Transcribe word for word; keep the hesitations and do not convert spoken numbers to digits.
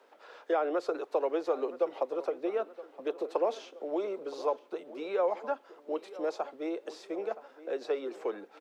يعني مثلا الترابيزه اللي قدام حضرتك ديت بتترش وبالظبط دقيقه واحده وتتمسح باسفنجه زي الفل.